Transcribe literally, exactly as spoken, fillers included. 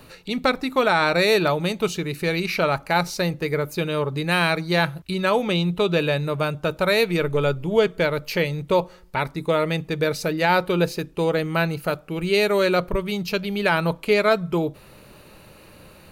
In particolare l'aumento si riferisce alla cassa integrazione ordinaria, in aumento del novantatré virgola due per cento, particolarmente bersagliato il settore manifatturiero e la provincia di Milano che raddoppia